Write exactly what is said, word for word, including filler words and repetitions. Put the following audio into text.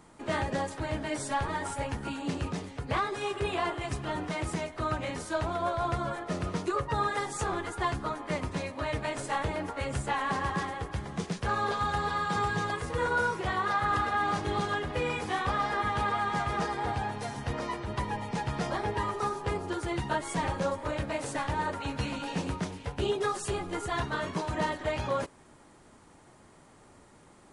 Vuelves a sentir, la alegría resplandece con el sol. Tu corazón está contento y vuelves a empezar. Has logrado olvidar cuando momentos del pasado vuelves a vivir y no sientes amargura al recordar.